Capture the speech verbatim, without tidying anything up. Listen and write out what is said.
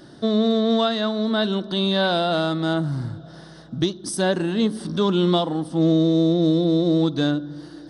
ويوم القيامة بئس الرفد المرفود.